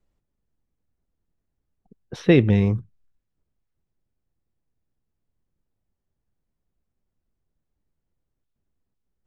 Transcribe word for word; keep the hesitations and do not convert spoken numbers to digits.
Sei bem.